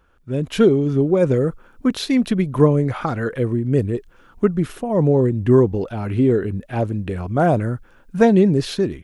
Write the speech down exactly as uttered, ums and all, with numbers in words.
Then, too, the weather, which seemed to be growing hotter every minute, would be far more endurable out here in Avondale Manor than in this city.